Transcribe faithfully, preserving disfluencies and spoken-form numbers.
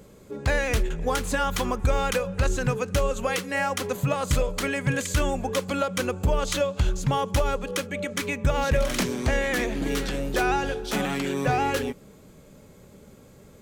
Hey, one time for my guard up, blessing overdose right now with the floss up. Really, really soon, we'll go pull up in the Porsche. Small boy with the bigger, bigger guard up. Hey, darling, darling.